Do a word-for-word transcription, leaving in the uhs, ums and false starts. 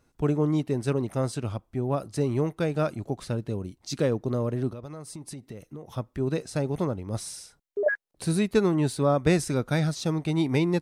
ポリゴン にてんゼロ に関する発表は全よんかいが予告されており、次回行われるガバナンスについての発表で最後となります。続いてのニュースは、ベースが開発者向けにメインネッ